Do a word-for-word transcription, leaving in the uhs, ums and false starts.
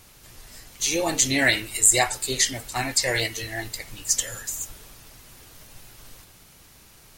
Geoengineering is the application of planetary engineering techniques to Earth.